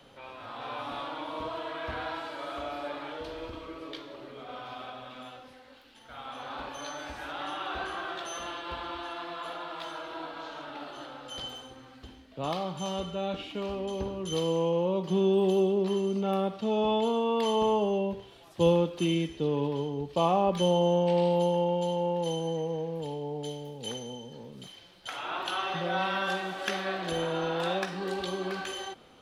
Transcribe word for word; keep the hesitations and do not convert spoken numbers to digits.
কাহাদাস রঘুনাথ পতিত পাবন